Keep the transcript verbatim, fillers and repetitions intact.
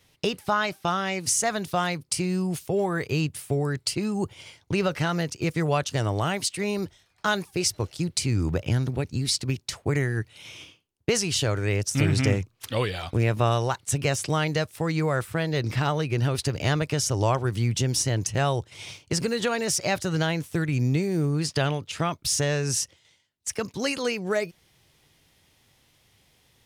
eight five five, seven five two, four eight four two. Leave a comment if you're watching on the live stream on Facebook, YouTube, and what used to be Twitter. Busy show today. It's Thursday. Mm-hmm. Oh, yeah. We have uh, lots of guests lined up for you. Our friend and colleague and host of Amicus, the Law Review, Jim Santel, is going to join us after the nine thirty news. Donald Trump says it's completely regular.